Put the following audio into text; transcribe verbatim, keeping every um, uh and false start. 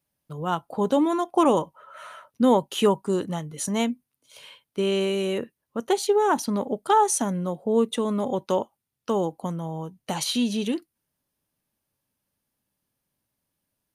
のは、子供の頃の記憶なんですね。で、私はそのお母さんの包丁の音と、このだし汁